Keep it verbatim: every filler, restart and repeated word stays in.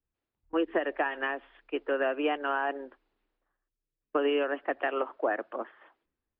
muy cercanas que todavía no han podido rescatar los cuerpos.